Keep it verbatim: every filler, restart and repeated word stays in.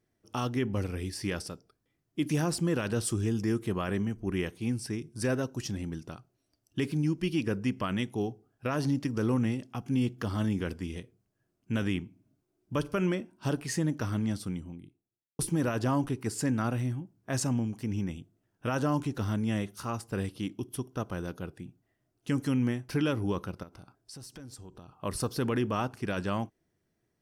आगे बढ़ रही सियासत। इतिहास में राजा सुहेलदेव के बारे में पूरे यकीन से ज्यादा कुछ नहीं मिलता, लेकिन यूपी की गद्दी पाने को राजनीतिक दलों ने अपनी एक कहानी गढ़ दी है। नदीम। बचपन में हर किसी ने कहानियां सुनी होंगी, उसमें राजाओं के किस्से ना रहे हों ऐसा मुमकिन ही नहीं। राजाओं की कहानियां एक खास तरह की उत्सुकता पैदा करती, क्योंकि उनमें थ्रिलर हुआ करता था, सस्पेंस होता, और सबसे बड़ी बात कि राजाओं